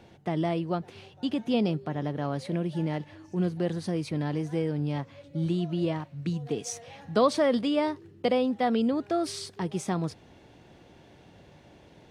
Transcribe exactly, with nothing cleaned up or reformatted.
Talaigua, y que tiene para la grabación original unos versos adicionales de doña Livia Vides. doce del día, treinta minutos, aquí estamos.